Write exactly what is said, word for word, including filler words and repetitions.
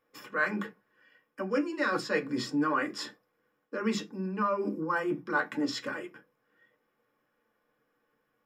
rank. And when you now take this knight, there is no way black can escape.